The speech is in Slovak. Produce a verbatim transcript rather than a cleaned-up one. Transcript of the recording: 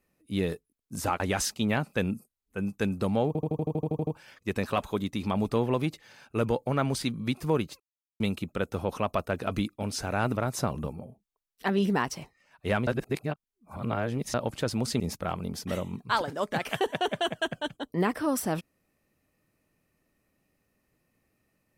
je jaskyňa, ten, ten, ten domov, kde ten chlap chodí tých mamutov loviť, lebo ona musí vytvoriť mienky pre toho chlapa tak, aby on sa rád vracal domov. A vy ich máte? Ja mi sa občas musím tým správnym smerom. Ale no tak. Na koho sa